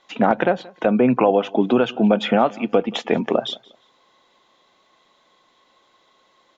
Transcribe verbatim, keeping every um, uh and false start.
Sinacres també inclou escultures convencionals i petits temples.